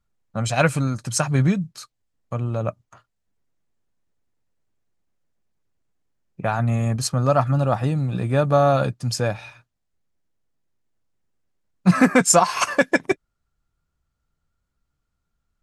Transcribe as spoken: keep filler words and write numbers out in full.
انا مش عارف التمساح بيبيض ولا لا. يعني بسم الله الرحمن الرحيم، الإجابة التمساح. صح.